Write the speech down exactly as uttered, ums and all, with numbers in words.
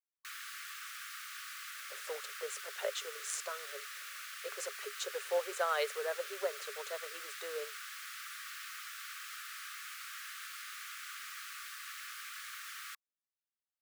The thought of this perpetually stung him. It was a picture before his eyes wherever he went and whatever he was doing.